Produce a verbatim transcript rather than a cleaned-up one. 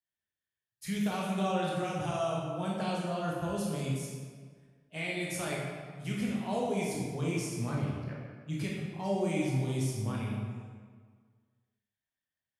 two thousand dollars Grubhub, one thousand dollars Postmates. And it's like, you can always waste money. You can always waste money.